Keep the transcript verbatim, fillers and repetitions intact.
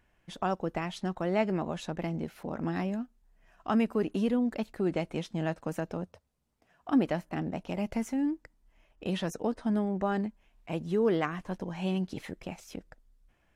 és alkotásnak a legmagasabb rendű formája, amikor írunk egy küldetésnyilatkozatot, amit aztán bekeretezünk, és az otthonunkban egy jól látható helyen kifüggesztjük.